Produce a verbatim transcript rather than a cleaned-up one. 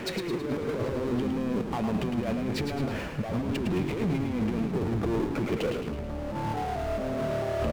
জন্য আমন্ত্রণ জানিয়েছিলাম বাবু চৌধুরীকে, যিনি একজন অভিজ্ঞ ক্রিকেটার।